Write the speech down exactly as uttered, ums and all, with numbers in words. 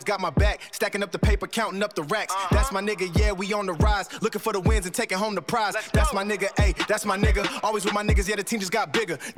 Got my back, stacking up the paper, counting up the racks. Uh-huh. That's my nigga, yeah, we on the rise. Looking for the wins and taking home the prize. Let's that's go. My nigga, ayy, that's my nigga. Always with my niggas, yeah, the team just got bigger.